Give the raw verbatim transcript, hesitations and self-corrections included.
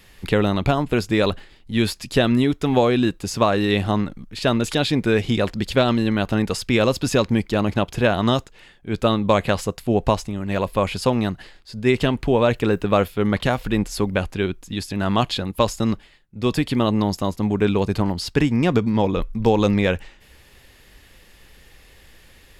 Carolina Panthers del. Just Cam Newton var ju lite svajig. Han kändes kanske inte helt bekväm i och med att han inte har spelat speciellt mycket. Han har knappt tränat utan bara kastat två passningar under hela försäsongen. Så det kan påverka lite varför McCaffrey inte såg bättre ut just i den här matchen. Fastän då tycker man att någonstans de borde låtit honom springa bollen mer.